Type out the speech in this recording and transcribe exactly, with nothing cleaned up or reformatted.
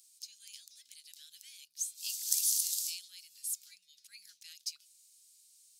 to lay a limited amount of eggs. Increases in daylight in the spring will bring her back to